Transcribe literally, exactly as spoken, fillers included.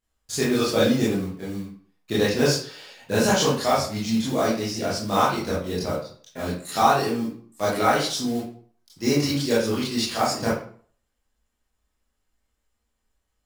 sind mir so zwei Linien im, im Gedächtnis. Das ist halt schon krass, wie G zwei eigentlich sich als Marke etabliert hat. Ja, gerade im Vergleich zu den Teams, die halt so richtig krass etabliert